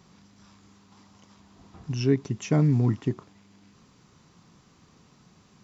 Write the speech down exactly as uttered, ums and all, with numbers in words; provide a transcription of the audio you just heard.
джеки чан мультик